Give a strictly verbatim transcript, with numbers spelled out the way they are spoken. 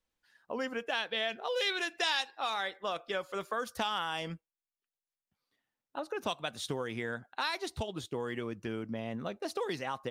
I'll leave it at that, man. I'll leave it at that. All right, look, you know, for the first time, I was going to talk about the story here. I just told the story to a dude, man. Like, the story's out there.